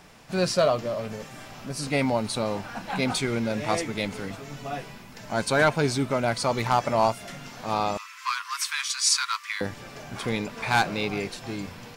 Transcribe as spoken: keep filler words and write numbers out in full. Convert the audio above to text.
After this set, I'll go. I'll do it. This is game one, so game two, and then possibly game three. All right, so I gotta play Zuko next. I'll be hopping off. Uh, but let's finish this setup here between Pat and A D H D.